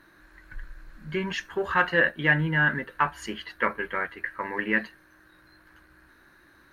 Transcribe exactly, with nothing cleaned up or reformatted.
Den Spruch hatte Janina mit Absicht doppeldeutig formuliert.